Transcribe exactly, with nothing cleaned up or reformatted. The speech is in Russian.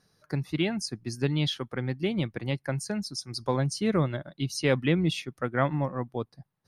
конференцию без дальнейшего промедления принять консенсусом сбалансированную и всеобъемлющую программу работы.